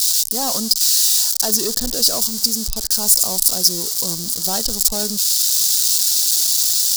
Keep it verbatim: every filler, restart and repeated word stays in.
Ja, und also ihr könnt euch auch in diesem Podcast auf also ähm, weitere Folgen